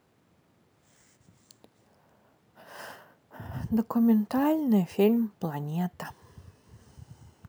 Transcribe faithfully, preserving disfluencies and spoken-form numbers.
документальный фильм планета